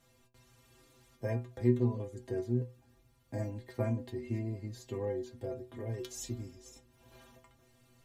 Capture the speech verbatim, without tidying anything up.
Thank people of the desert and clamored to hear his stories about the great cities.